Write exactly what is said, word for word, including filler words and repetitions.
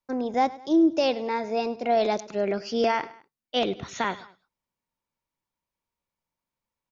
Unidad interna dentro de la trilogía "El pasado".